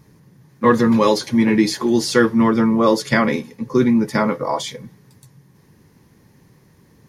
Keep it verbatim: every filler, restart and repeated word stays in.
Northern Wales Community Schools serve Northern Wales County, including the town of Ossian.